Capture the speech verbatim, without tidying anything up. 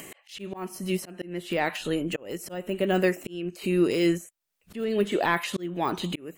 she wants to do something that she actually enjoys. So I think another theme, too, is doing what you actually want to do with